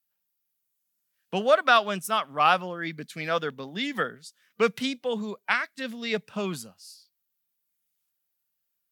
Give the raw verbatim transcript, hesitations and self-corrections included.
But what about when it's not rivalry between other believers, but people who actively oppose us?